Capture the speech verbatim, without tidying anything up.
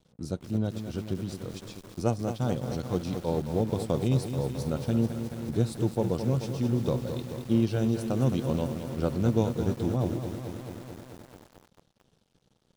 zaklinać rzeczywistość. Zaznaczają, że chodzi o błogosławieństwo w znaczeniu gestu pobożności ludowej i że nie stanowi ono żadnego rytuału.